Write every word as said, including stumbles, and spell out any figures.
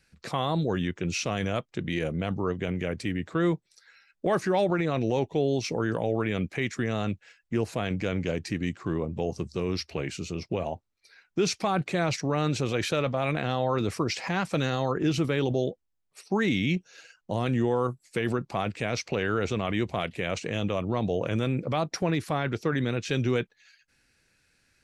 com, where you can sign up to be a member of Gun Guy T V Crew. Or if you're already on Locals or you're already on Patreon, you'll find Gun Guy T V Crew on both of those places as well. This podcast runs, as I said, about an hour. The first half an hour is available free on your favorite podcast player as an audio podcast and on Rumble. And then about twenty-five to thirty minutes into it,